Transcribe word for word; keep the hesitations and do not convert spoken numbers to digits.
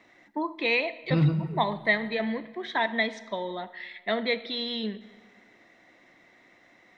Porque eu fico Uhum. morta. É um dia muito puxado na escola. É um dia que